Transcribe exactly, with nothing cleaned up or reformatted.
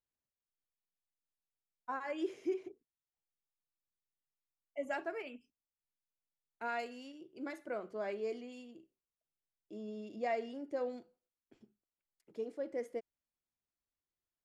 Aí, exatamente. Aí, mas pronto, aí ele. E, e aí, então, quem foi